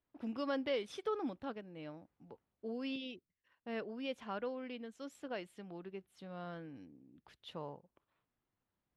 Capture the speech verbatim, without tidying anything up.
궁금한데 시도는 못 하겠네요. 뭐 오이 예, 오이에 잘 어울리는 소스가 있으면 모르겠지만 그쵸.